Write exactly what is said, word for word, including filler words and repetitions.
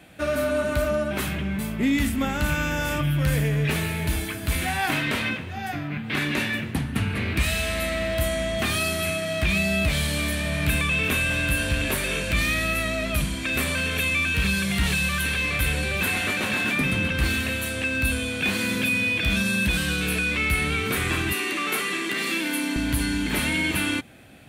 He's my friend. Yeah, yeah.